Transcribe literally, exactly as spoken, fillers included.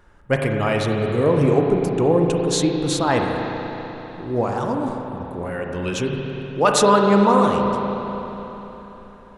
Recognizing the girl, he opened the door and took a seat beside her. "Well," inquired the lizard, "what's on your mind?"